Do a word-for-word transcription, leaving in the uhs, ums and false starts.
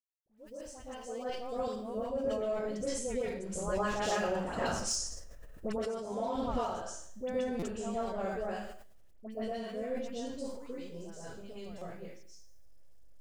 Wisp has the light glowing from open the door and disappeared into the black shadow of the house. There was a long pause, during which we held our breath, and then a very gentle creaking sound came to our ears.